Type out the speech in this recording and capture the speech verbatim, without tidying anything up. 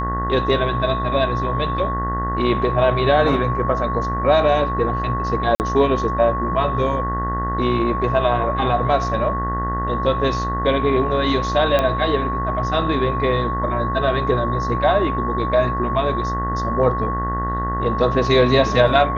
ellos tienen la ventana cerrada en ese momento y empiezan a mirar y ven que pasan cosas raras, que la gente se cae al suelo, se está desplomando y empiezan a alarmarse, ¿no? Entonces creo que uno de ellos sale a la calle a ver qué está pasando y ven que por la ventana ven que también se cae y como que cae desplomado y que se, que se ha muerto. Y entonces ellos ya se alarman